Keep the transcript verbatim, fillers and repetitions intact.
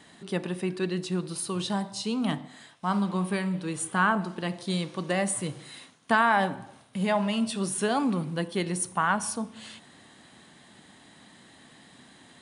que a Prefeitura de Rio do Sul já tinha lá no governo do estado para que pudesse estar realmente usando daquele espaço.